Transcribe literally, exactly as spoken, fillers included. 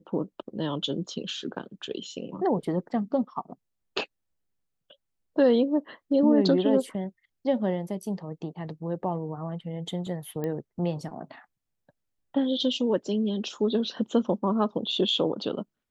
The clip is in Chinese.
或那样真情实感的追星吗？那我觉得这样更好了。对，因为因因为为娱乐就是圈任何人在镜头底下都不会暴露完完全全真正所有面向的他。但是这是我今年初就是自从方大同去世，我觉得